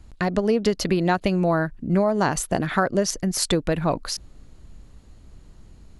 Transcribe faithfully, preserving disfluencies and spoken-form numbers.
I believed it to be nothing more nor less than a heartless and stupid hoax.